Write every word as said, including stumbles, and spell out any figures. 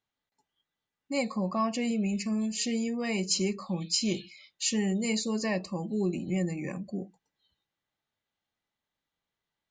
内口纲这一名称是因为其口器是内缩在头部里面的缘故。